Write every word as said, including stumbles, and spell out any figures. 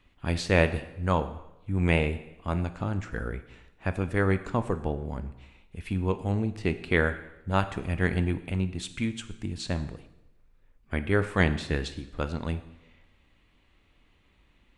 I said, "No, you may, on the contrary, have a very comfortable one, if you will only take care not to enter into any disputes with the assembly." "My dear friend," says he pleasantly,